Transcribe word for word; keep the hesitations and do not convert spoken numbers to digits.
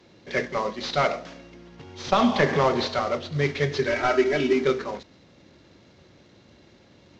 technology startup. Some technology startups may consider having a legal counsel.